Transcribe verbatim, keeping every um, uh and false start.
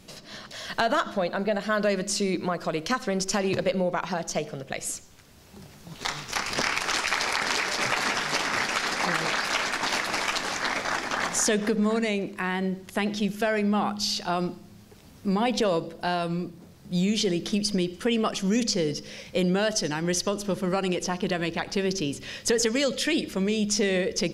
At that point, I'm going to hand over to my colleague Catherine to tell you a bit more about her take on the place. So good morning, and thank you very much. Um, my job um, usually keeps me pretty much rooted in Merton. I'm responsible for running its academic activities. So it's a real treat for me to, to